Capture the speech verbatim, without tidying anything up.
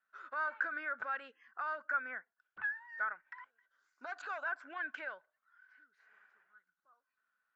Oh, come here, buddy. Oh, come here. Got him. Let's go. That's one kill.